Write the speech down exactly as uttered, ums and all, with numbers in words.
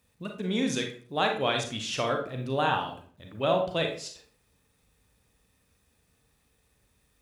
Let the music likewise be sharp and loud and well placed.